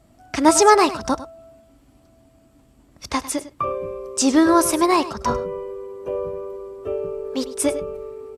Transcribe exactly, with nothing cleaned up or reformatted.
悲しまないこと。二つ、自分を責めないこと。三つ、